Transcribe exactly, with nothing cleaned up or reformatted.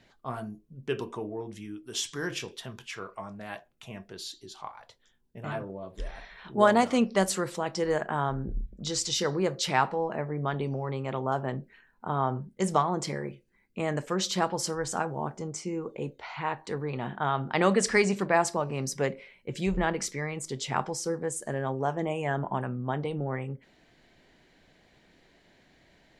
on biblical worldview, the spiritual temperature on that campus is hot. And I love that. Well, well and done. I think that's reflected, um, just to share, we have chapel every Monday morning at eleven. Um, it's voluntary. And the first chapel service, I walked into a packed arena. Um, I know it gets crazy for basketball games, but if you've not experienced a chapel service at an eleven a.m. on a Monday morning,